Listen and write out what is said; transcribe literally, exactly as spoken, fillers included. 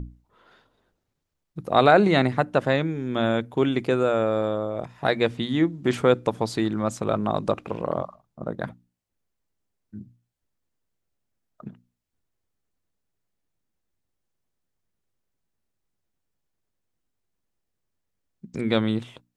على الأقل يعني حتى فاهم آه، كل كده حاجة فيه بشوية تفاصيل مثلا أقدر آه، أراجعها. جميل.